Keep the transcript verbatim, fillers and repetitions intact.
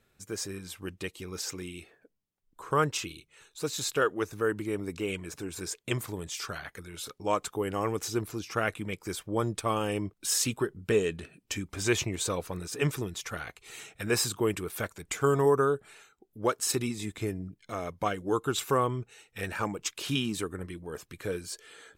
This is ridiculously crunchy. So let's just start with the very beginning of the game. Is there's this influence track, and there's lots going on with this influence track. You make this one-time secret bid to position yourself on this influence track, and this is going to affect the turn order, what cities you can uh, buy workers from, and how much keys are going to be worth, because